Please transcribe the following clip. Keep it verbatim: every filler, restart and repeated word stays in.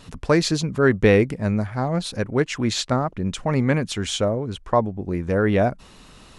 The place isn't very big, and the house at which we stopped in twenty minutes or so is probably there yet.